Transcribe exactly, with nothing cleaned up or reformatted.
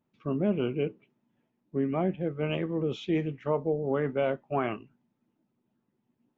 permitted it, we might have been able to see the trouble way back when.